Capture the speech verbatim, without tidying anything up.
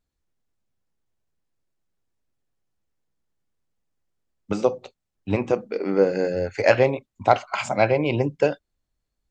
بالظبط. اللي انت ب... ب... في اغاني، انت عارف احسن اغاني اللي انت